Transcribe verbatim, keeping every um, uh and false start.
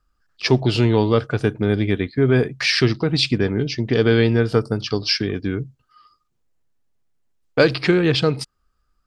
Çok uzun yollar kat etmeleri gerekiyor ve küçük çocuklar hiç gidemiyor. Çünkü ebeveynleri zaten çalışıyor ediyor. Belki köy yaşantısı